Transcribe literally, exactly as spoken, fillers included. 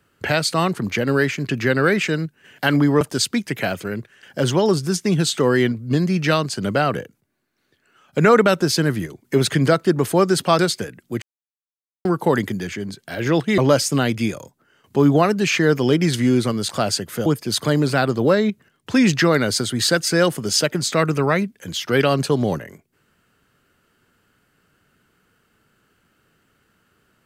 passed on from generation to generation, and we were left to speak to Catherine, as well as Disney historian Mindy Johnson about it. A note about this interview. It was conducted before this pod existed, which recording conditions, as you'll hear, are less than ideal. But we wanted to share the ladies' views on this classic film. With disclaimers out of the way, please join us as we set sail for the second start of the rite and straight on till morning.